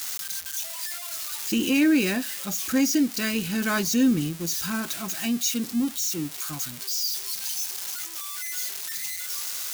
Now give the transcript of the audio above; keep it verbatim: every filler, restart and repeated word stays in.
The area of present-day Hiraizumi was part of ancient Mutsu Province.